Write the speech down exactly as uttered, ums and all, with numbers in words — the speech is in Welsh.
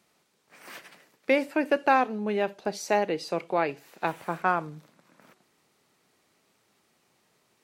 Beth oedd y darn mwyaf pleserus o'r gwaith a paham?